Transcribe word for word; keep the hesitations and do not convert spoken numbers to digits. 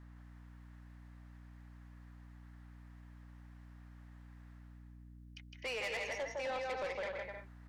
Sí, en ese sentido, sí, por ejemplo.